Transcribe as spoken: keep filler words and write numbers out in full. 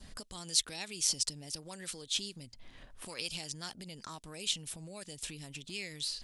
look upon this gravity system as a wonderful achievement, for it has not been in operation for more than three hundred years.